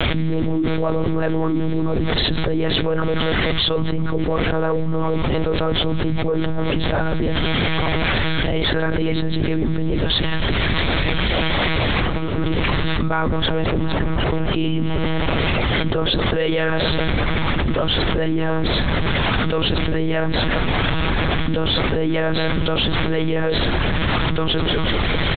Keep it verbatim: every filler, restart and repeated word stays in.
Viene un jugador nuevo y un uno de las estrellas, bueno, pero defensor cinco por cada uno, en total son cinco y uno quizá diez. Es grande y es así que bienvenidos sean. Vamos a ver qué más tenemos por aquí. Dos estrellas, dos estrellas, dos estrellas, dos estrellas, dos estrellas, dos estrellas.